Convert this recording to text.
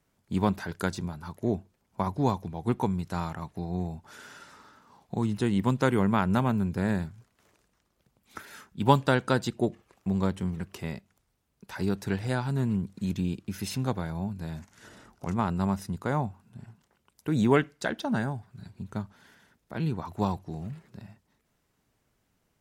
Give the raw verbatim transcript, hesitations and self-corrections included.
이번 달까지만 하고 와구와구 먹을 겁니다. 라고. 어, 이제 이번 달이 얼마 안 남았는데 이번 달까지 꼭 뭔가 좀 이렇게 다이어트를 해야 하는 일이 있으신가 봐요. 네. 얼마 안 남았으니까요. 네. 또 이월 짧잖아요. 네. 그러니까 빨리 와구와구 네.